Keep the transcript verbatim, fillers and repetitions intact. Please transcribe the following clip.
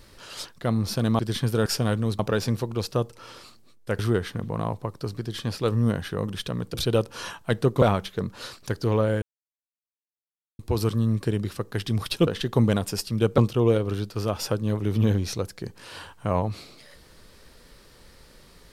kam se nemá zbytečně zdrat, se najednou na pricing fog dostat, tak žuješ, nebo naopak to zbytečně slevňuješ, jo? Když tam je to předat, ať to kojáčkem. Tak tohle je upozornění, který bych fakt každému chtěl. Ještě kombinace s tím dekontroluje, protože to zásadně ovlivňuje výsledky. Jo?